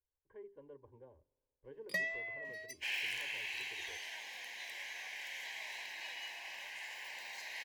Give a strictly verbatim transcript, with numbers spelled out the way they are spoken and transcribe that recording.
ఈ సందర్భంగా ప్రజలకు ప్రధానమంత్రి శుభాకాంక్షలు తెలిపారు.